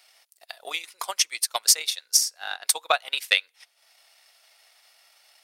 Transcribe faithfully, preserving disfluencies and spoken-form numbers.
uh, or you can contribute to conversations uh, and talk about anything.